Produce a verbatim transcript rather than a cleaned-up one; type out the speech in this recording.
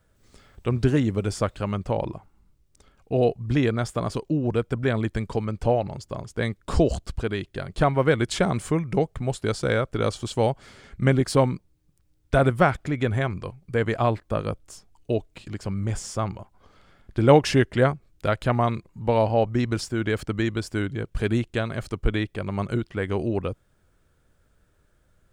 De driver det sakramentala. Och blir nästan, alltså ordet, det blir en liten kommentar någonstans. Det är en kort predikan. Kan vara väldigt kärnfull dock, måste jag säga, till deras försvar. Men liksom, där det verkligen händer, det är vid altaret och liksom mässan. Va? Det lågkyrkliga, där kan man bara ha bibelstudie efter bibelstudie, predikan efter predikan när man utlägger ordet.